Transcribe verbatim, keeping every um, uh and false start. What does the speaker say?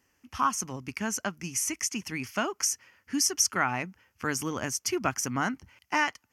Possible because of the sixty-three folks who subscribe for as little as two bucks a month at